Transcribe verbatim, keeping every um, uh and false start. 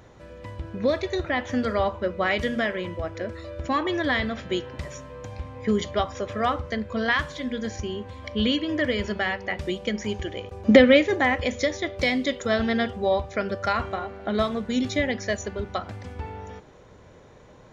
Vertical cracks in the rock were widened by rainwater, forming a line of weakness. Huge blocks of rock then collapsed into the sea, leaving the Razorback that we can see today. The Razorback is just a ten to twelve minute walk from the car park along a wheelchair accessible path.